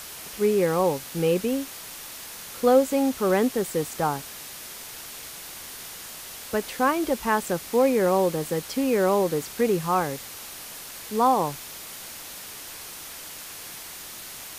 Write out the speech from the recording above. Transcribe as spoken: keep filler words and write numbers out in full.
Three-year-old, maybe? Closing parenthesis dot. But trying to pass a four-year-old as a two-year-old is pretty hard. Lol.